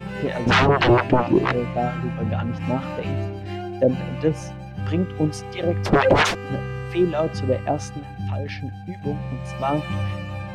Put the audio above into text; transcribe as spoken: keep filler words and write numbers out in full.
da lieber gar nicht nachdenken. Denn das bringt uns direkt zum ersten Fehler, zu der ersten falschen Übung, und zwar